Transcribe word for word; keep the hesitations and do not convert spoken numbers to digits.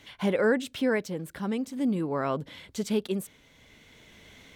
had urged Puritans coming to the New World to take in